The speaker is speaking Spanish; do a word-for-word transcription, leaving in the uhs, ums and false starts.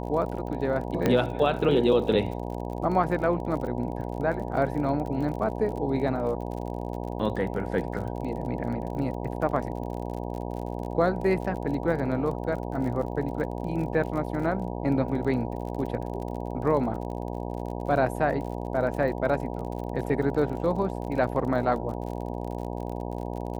cuatro, tú llevas tres. Llevas cuatro, yo llevo tres. Vamos a hacer la última pregunta. Dale, a ver si nos vamos con un empate o voy ganador. Ok, perfecto. Mira, mira, mira, mira, esto está fácil. ¿Cuál de estas películas ganó el Oscar a mejor película internacional en dos mil veinte? Escúchala. Roma, Parasite, Parasite, Parásito, El secreto de sus ojos y La forma del agua.